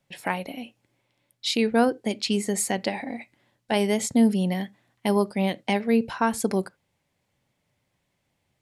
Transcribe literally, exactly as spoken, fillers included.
Friday. She wrote that Jesus said to her, "By this novena, I will grant every possible